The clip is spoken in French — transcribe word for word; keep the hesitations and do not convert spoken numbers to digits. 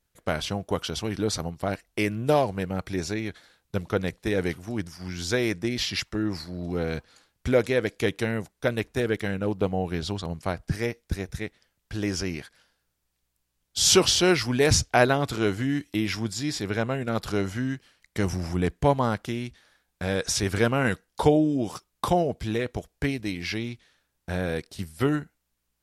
passion, quoi que ce soit. Et là, ça va me faire énormément plaisir de me connecter avec vous et de vous aider si je peux vous euh, plugger avec quelqu'un, vous connecter avec un autre de mon réseau. Ça va me faire très, très, très plaisir. Sur ce, je vous laisse à l'entrevue et je vous dis, c'est vraiment une entrevue que vous ne voulez pas manquer. Euh, c'est vraiment un cours complet pour P D G euh, qui veut